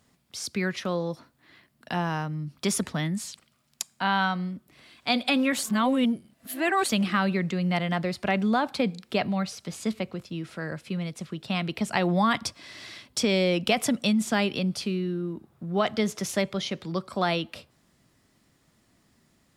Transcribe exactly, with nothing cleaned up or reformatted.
spiritual um, disciplines. Um, and, and you're now interesting how you're doing that in others, but I'd love to get more specific with you for a few minutes if we can, because I want to get some insight into what does discipleship look like